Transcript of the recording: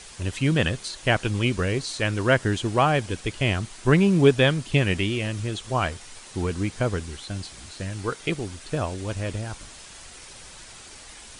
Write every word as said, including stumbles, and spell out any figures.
In a few minutes, Captain Libres and the wreckers arrived at the camp, bringing with them Kennedy and his wife, who had recovered their senses and were able to tell what had happened.